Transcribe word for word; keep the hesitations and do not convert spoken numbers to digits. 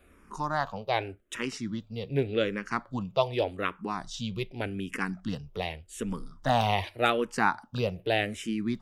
ข้อแรกของการใช้ชีวิตเนี่ยหนึ่งเลยนะครับคุณต้องยอมรับว่าชีวิตมันมีการเปลี่ยนแปลงเสมอแต่เราจะเปลี่ยนแปลงชีวิต